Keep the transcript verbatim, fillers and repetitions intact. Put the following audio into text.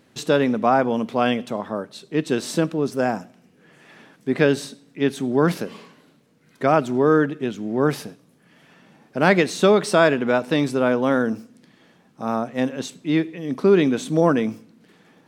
studying the Bible and applying it to our hearts. It's as simple as that. Because it's worth it. God's Word is worth it. And I get so excited about things that I learn, uh, and including this morning,